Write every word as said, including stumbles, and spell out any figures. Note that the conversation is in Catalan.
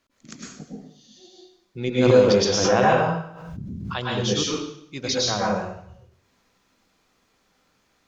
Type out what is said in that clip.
Nit de rosers estrellada, any de sud i de secada.